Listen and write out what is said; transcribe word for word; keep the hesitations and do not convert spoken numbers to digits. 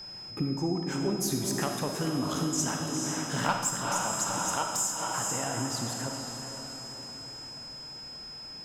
Gut und Süßkartoffeln machen satt. Raps, raps, raps, raps, raps, hat er eine Süßkartoffel.